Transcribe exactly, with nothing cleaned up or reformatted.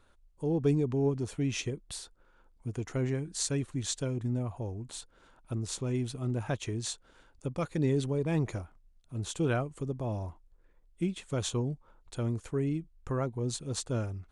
All being aboard the three ships, with the treasure safely stowed in their holds, and the slaves under hatches, the buccaneers weighed anchor, and stood out for the bar, each vessel towing three piraguas astern.